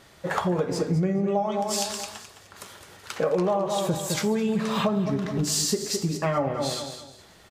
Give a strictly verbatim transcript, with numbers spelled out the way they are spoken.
I call it, is it Moonlight? It will last for three hundred sixty hours.